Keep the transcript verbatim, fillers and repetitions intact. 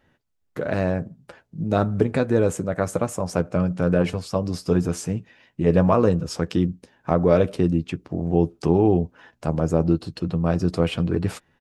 É, na brincadeira, assim, na castração, sabe? Então, então ele é a junção dos dois, assim, e ele é uma lenda. Só que agora que ele, tipo, voltou, tá mais adulto e tudo mais, eu tô achando ele